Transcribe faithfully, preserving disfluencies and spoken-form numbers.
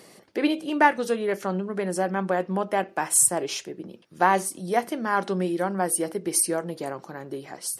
ببینید این برگزاری رفراندوم رو به نظر من باید ما در بسترش ببینیم. وضعیت مردم ایران وضعیت بسیار نگران کننده ای هست.